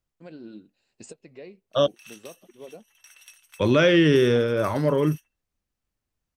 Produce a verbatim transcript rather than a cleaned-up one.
يوم ال- السبت الجاي اه او بالظبط الاسبوع ده. والله. آه، عمر قول.